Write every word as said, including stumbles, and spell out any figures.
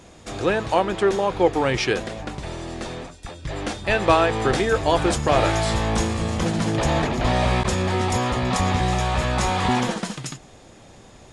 Glenn Armentor Law Corporation, and by Premier Office Products.